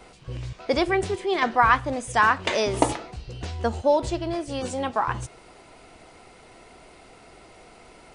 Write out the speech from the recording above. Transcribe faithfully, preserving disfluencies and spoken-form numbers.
The difference between a broth and a stock is the whole chicken is used in a broth.